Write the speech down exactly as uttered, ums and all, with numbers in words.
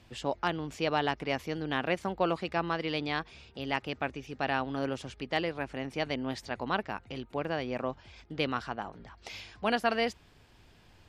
Eso anunciaba la creación de una red oncológica madrileña en la que participará uno de los hospitales referencia de nuestra comarca, el Puerta de Hierro de Majadahonda. Buenas tardes.